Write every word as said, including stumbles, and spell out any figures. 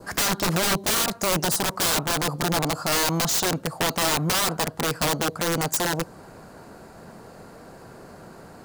Танки «Гепард» до сорока бойових броньованих машин піхоти «Мардер» приїхали до України. Це